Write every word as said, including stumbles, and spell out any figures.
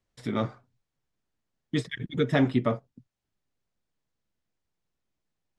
du noch? Bist du ein guter Timekeeper?